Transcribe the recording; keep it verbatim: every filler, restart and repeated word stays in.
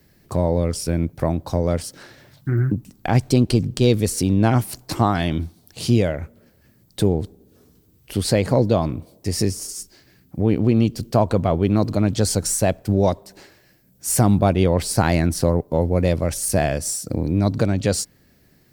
colors and prong colors. Mm-hmm. I think it gave us enough time here to to say, hold on, this is we, we need to talk about. We're not gonna just accept what somebody or science or, or whatever says. We're not gonna just